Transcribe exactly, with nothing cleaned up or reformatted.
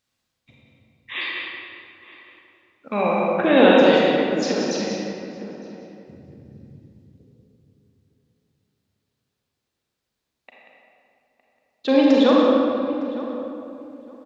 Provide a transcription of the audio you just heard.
어 큰일 나지. 그치, 그치. 좀 힌트 줘?